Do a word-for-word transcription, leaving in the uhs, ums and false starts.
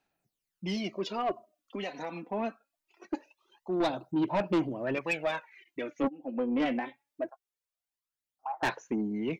ดีกูชอบกูอยากทำเพราะว่ากูอ่ะมีภาพในหัวไว้แล้วเว้ยว่าเดี๋ยวซุ้มของมึงเนี่ยนะมันหลากสี